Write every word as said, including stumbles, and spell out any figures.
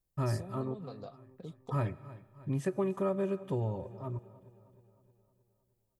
はい。そんなあの、もんなんだ。一本。はい。ニセコに比べると、あの、